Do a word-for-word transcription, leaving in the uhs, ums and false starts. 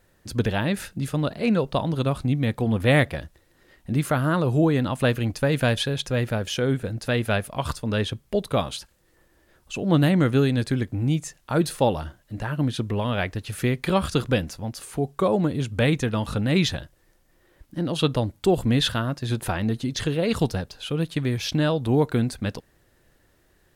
Het bedrijf die van de ene op de andere dag niet meer konden werken. En die verhalen hoor je in aflevering tweehonderdzesenzestig, tweehonderdzeven en tweehonderdachtenvijftig van deze podcast. Als ondernemer wil je natuurlijk niet uitvallen. En daarom is het belangrijk dat je veerkrachtig bent, want voorkomen is beter dan genezen. En als het dan toch misgaat, is het fijn dat je iets geregeld hebt, zodat je weer snel door kunt met